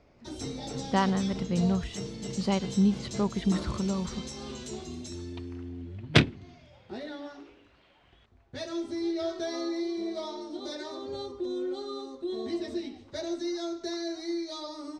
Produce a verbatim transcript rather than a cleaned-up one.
Daarna werd de vee nors en zei dat ze niet in sprookjes moesten geloven.